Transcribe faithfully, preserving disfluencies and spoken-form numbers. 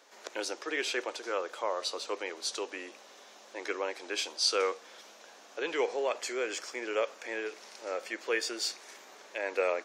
It was in pretty good shape when I took it out of the car, so I was hoping it would still be in good running condition. So I didn't do a whole lot to it. I just cleaned it up, painted it uh, a few places, and uh,